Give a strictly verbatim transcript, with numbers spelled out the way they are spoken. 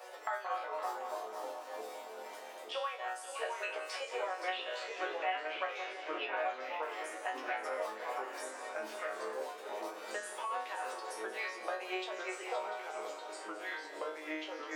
are not alone. Join us as we continue our mission to advance equal rights and transform lives. This podcast is produced by the H I V C.